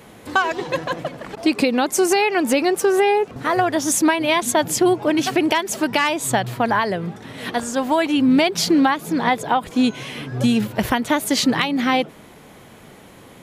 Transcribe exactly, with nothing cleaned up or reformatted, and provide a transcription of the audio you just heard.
Die Kinder zu sehen und singen zu sehen. Hallo, das ist mein erster Zug und ich bin ganz begeistert von allem. Also sowohl die Menschenmassen als auch die, die fantastischen Einheiten.